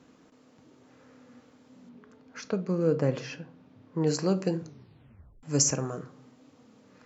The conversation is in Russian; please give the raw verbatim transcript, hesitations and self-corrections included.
что было дальше? Незлобин, Вассерман.